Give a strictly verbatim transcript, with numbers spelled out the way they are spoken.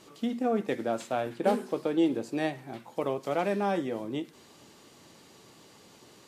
聞いておいてください。開くことにですね、心を取られないように。